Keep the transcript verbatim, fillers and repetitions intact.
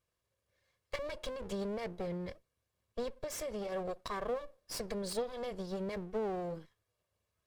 Am akken i d-yenna Ben, yibbes ad yerwu uqerru seg imeẓẓuɣen ad yinna buh.